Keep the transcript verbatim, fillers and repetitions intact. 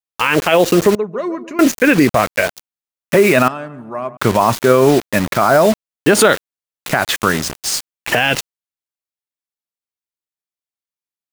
I'm Kyleson from the Road to Infinity podcast. Hey, and I'm Rob Cavasco, and Kyle. Yes, sir. Catchphrases. Catch.